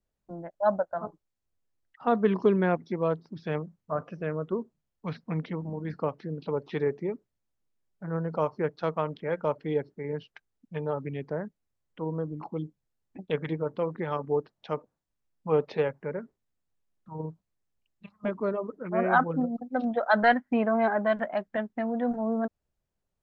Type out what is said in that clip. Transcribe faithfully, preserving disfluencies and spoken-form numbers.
आप बताओ। हाँ बिल्कुल, मैं आपकी बात सहम बात से सहमत हूँ। उस उनकी मूवीज काफ़ी मतलब अच्छी रहती है। उन्होंने काफ़ी अच्छा काम किया है, काफ़ी एक्सपीरियंस्ड अभिनेता है। तो मैं बिल्कुल एग्री करता हूँ कि हाँ बहुत अच्छा, बहुत अच्छे एक्टर है। तो मेरे को है ना, मैं और ये आप बोल रहा मतलब जो अदर हीरो या अदर एक्टर्स हैं वो जो मूवी